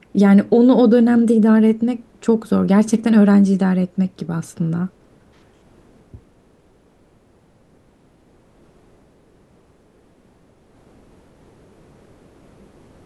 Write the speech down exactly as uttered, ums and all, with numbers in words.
Yani onu o dönemde idare etmek çok zor. Gerçekten öğrenci idare etmek gibi aslında.